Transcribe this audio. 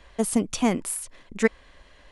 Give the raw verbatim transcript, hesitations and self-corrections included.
present tense.